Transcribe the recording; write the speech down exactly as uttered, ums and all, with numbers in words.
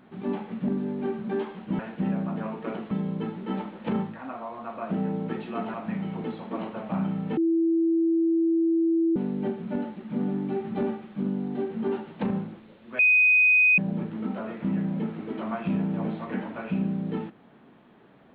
Carnaval lá na Bahia, Petilar Flamengo, todo São Paulo da Barra. Muita alegria, muita magia, é um som que contagia.